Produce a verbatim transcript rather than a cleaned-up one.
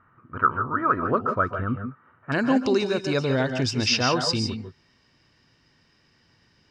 but it really looks like him. And I don't believe that the other actors in the shower scene would...